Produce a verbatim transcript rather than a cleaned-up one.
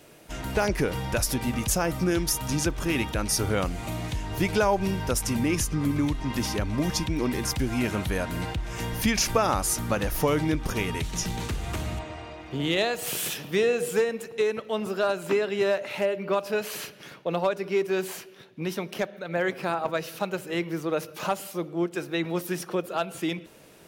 Danke, dass du dir die Zeit nimmst, diese Predigt anzuhören. Wir glauben, dass die nächsten Minuten dich ermutigen und inspirieren werden. Viel Spaß bei der folgenden Predigt. Yes, wir sind in unserer Serie Helden Gottes und heute geht es nicht um Captain America, aber ich fand das irgendwie so, das passt so gut, deswegen musste ich es kurz anziehen.